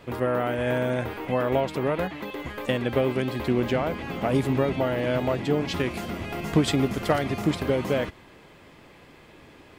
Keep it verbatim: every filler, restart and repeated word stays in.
Where I uh, where I lost the rudder and the boat went into a jibe. I even broke my uh, my joystick, pushing the trying to push the boat back.